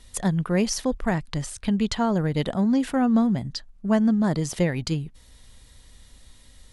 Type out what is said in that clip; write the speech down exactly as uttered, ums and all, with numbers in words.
Ungraceful practice can be tolerated only for a moment when the mud is very deep.